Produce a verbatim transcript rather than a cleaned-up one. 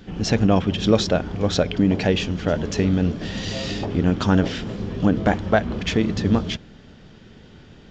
The second half we just lost that, lost that communication throughout the team, and you know, kind of went back, back, retreated too much.